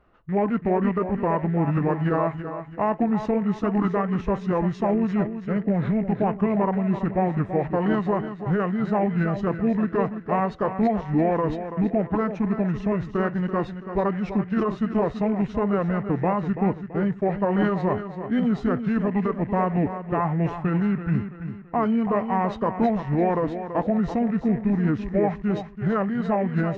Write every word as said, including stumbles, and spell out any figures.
No auditório, o deputado Murilo Aguiar, a Comissão de Seguridade Social e Saúde, em conjunto com a Câmara Municipal de Fortaleza, realiza audiência pública às quatorze horas no Complexo de Comissões Técnicas para discutir a situação do saneamento básico em Fortaleza, iniciativa do deputado Carlos Felipe. Ainda às quatorze horas, a Comissão de Cultura e Esportes realiza audiência